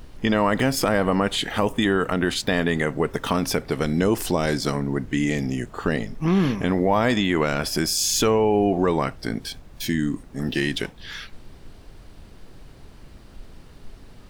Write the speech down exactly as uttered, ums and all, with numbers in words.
You know, I guess I have a much healthier understanding of what the concept of a no-fly zone would be in Ukraine mm. and why the U S is so reluctant to engage it.